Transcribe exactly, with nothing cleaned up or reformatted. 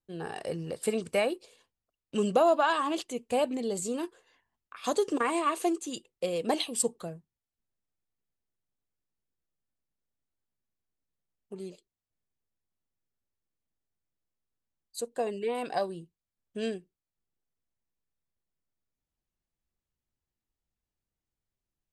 الفيلم بتاعي من بابا بقى عملت الكايه ابن اللذينه، حاطط معاها عارفه انتي آه، ملح وسكر. قوليلي. سكر ناعم قوي. امم.